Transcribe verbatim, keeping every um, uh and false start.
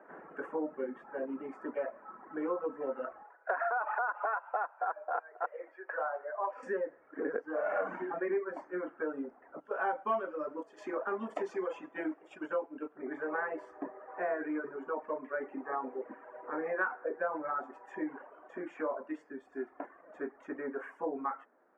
the full boost, then he needs to get my other brother. Opposite, because uh, I mean it was it was brilliant. But uh, Bonneville, I'd love to see. I'd love to see what she'd do if she was opened up and it was a nice area and there was no problem breaking down. But I mean that down the house is too too short a distance to to to do the full match.